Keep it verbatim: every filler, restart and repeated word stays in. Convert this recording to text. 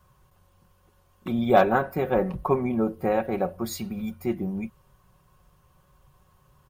Il y a l'intérêt communautaire et la possibilité de mutualiser.